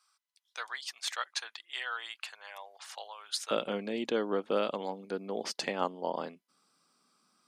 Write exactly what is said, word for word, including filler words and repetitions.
The reconstructed Erie Canal follows the Oneida River along the north town line.